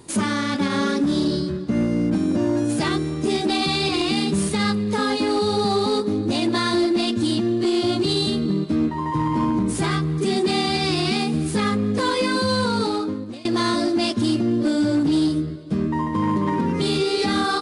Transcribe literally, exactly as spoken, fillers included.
사랑이 싹 트네 싹 터요 내 마음의 기쁨이 싹 트네 싹 터요 내 마음의 기쁨이